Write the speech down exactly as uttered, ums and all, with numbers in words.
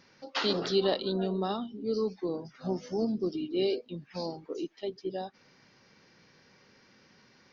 Igira inyuma y'urugo nkuvumburire impongo itagira